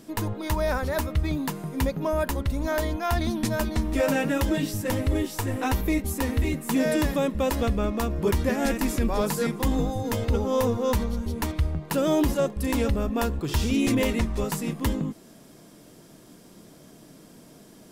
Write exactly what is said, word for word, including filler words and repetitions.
You took me where I never been. You make my heart go ting-a-ling-a-ling-a-ling. Girl, I don't wish say, wish say, I fit say, fit say. You do fine past my mama, but that is impossible. No, thumbs up to your mama, cause she made it possible.